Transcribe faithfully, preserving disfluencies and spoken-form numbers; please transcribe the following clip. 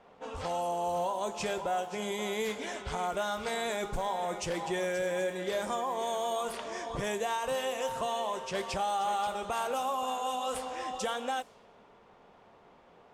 خاک بقی حرم پاک گریه هاست، پدر خاک کربلاست. جنت